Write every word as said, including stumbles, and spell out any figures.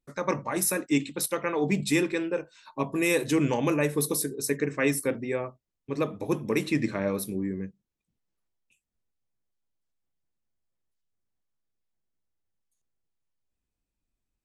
सकता है, पर बाईस साल एक ही पे स्टक रहना, वो भी जेल के अंदर, अपने जो नॉर्मल लाइफ है उसको सेक्रीफाइस कर दिया। मतलब बहुत बड़ी चीज दिखाया है उस मूवी में।